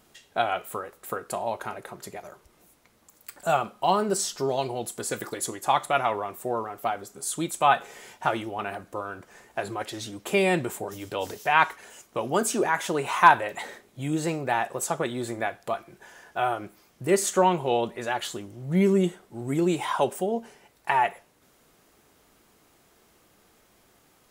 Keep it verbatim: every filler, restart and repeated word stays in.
uh, for it for it to all kind of come together. Um, on the Stronghold specifically, so we talked about how round four, round five is the sweet spot, how you want to have burned as much as you can before you build it back. But once you actually have it, using that, let's talk about using that button. Um, this Stronghold is actually really, really helpful at